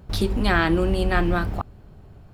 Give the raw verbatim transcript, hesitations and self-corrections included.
คิดงานนู่นนี่นั่นมากกว่า